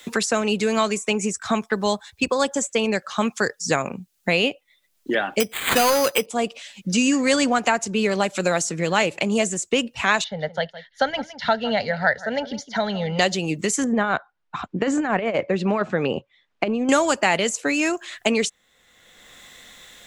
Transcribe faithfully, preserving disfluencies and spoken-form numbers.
for Sony, doing all these things. He's comfortable. People like to stay in their comfort zone, right? Yeah. It's so, it's like, do you really want that to be your life for the rest of your life? And he has this big passion. It's like something's tugging at your heart. Something keeps telling you, nudging you, this is not, this is not it. There's more for me. And you know what that is for you. And you're